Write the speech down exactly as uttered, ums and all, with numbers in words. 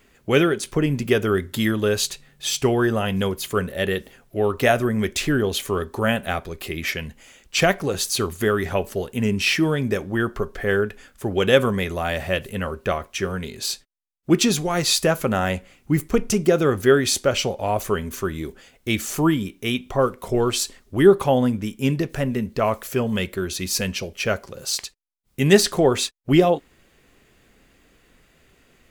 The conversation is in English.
Whether it's putting together a gear list, storyline notes for an edit, or gathering materials for a grant application, checklists are very helpful in ensuring that we're prepared for whatever may lie ahead in our doc journeys. Which is why Steph and I, we've put together a very special offering for you, a free eight-part course we're calling the Independent Doc Filmmakers Essential Checklist. In this course, we out